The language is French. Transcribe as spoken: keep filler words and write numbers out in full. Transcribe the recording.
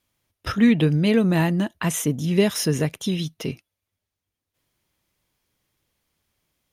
Plus de mélomanes à ces diverses activités.